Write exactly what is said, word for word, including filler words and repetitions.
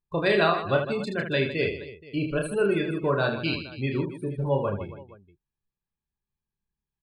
ఒకవేళ వర్తించినట్లయితే ఈ ప్రశ్నలు ఎదుర్కోవడానికి మీరు సిద్ధమవ్వండి.